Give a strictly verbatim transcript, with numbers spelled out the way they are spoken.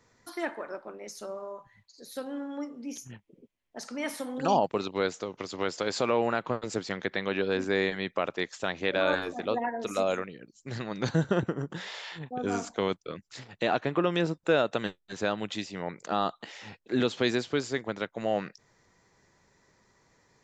estoy de acuerdo con eso. Son muy... dis- Las comidas son muy... No, por supuesto, por supuesto. Es solo una concepción que tengo yo desde mi parte No, extranjera, desde está el claro, otro sí. lado del universo, del mundo. No, Eso es no. como todo. Eh, acá en Colombia eso te da- también se da muchísimo. Ah, los países pues se encuentran como